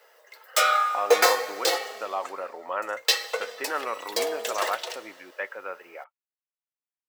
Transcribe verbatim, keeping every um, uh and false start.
Al nord-oest de l'àgora romana s'estenen les ruïnes de la vasta biblioteca d'Adrià.